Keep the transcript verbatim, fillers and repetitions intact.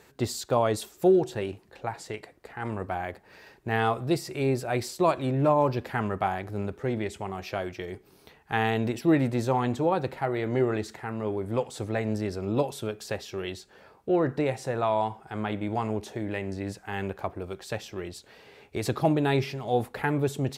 Disguise forty Classic camera bag. Now this is a slightly larger camera bag than the previous one I showed you, and it's really designed to either carry a mirrorless camera with lots of lenses and lots of accessories, or a D S L R and maybe one or two lenses and a couple of accessories. It's a combination of canvas material